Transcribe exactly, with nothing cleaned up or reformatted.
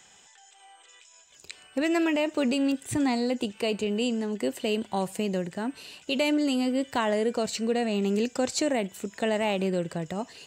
ഇപ്പോൾ നമ്മുടെ pudding mix നല്ല തിക്കായിട്ടുണ്ട്. ഇനി നമുക്ക് ഫ്ലെയിം ഓഫ് ചെയ്ത് കൊടുക്കാം. ഈ ടൈമിൽ നിങ്ങൾക്ക് കളർ കുറച്ചും കൂടെ വേണമെങ്കിൽ കുറച്ച് റെഡ് ഫുഡ് കളർ ആഡ് ചെയ്ത് കൊടുക്കാം കേട്ടോ.